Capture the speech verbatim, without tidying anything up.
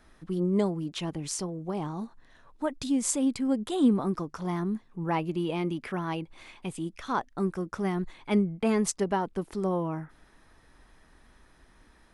We know each other so well. What do you say to a game, Uncle Clem?" Raggedy Andy cried as he caught Uncle Clem and danced about the floor.